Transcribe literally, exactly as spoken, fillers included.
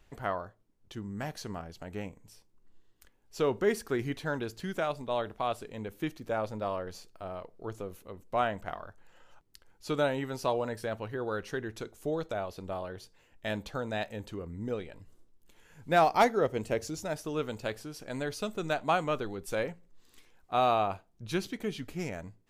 power to maximize my gains. So basically, he turned his two thousand dollar deposit into fifty thousand dollars uh, worth of, of buying power. So then I even saw one example here where a trader took four thousand dollars and turned that into a million. Now, I grew up in Texas, and I still live in Texas, and there's something that my mother would say, uh, just because you can